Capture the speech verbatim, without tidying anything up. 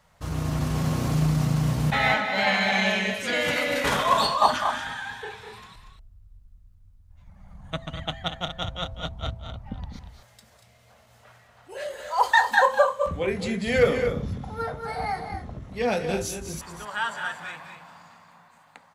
What did you do? Yeah, that's... that's